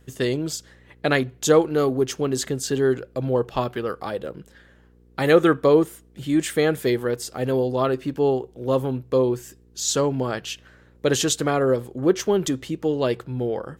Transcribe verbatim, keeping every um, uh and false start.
things, and I don't know which one is considered a more popular item. I know they're both huge fan favorites. I know a lot of people love them both so much, but it's just a matter of which one do people like more.